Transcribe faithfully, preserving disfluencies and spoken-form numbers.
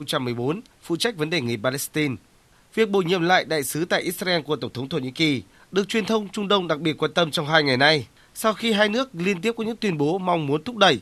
không trăm mười bốn phụ trách vấn đề người Palestine. Việc bổ nhiệm lại đại sứ tại Israel của Tổng thống Thổ Nhĩ Kỳ được truyền thông Trung Đông đặc biệt quan tâm trong hai ngày nay, sau khi hai nước liên tiếp có những tuyên bố mong muốn thúc đẩy